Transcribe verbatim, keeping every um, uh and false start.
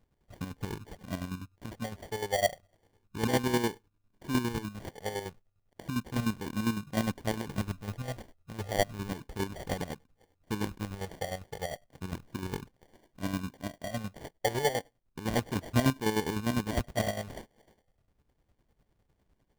page, and just make sure that whatever keywords or key terms that you want to target as a business, you have the right page set up to link to your site for that, for that keyword. And, and a real life example is one of our clients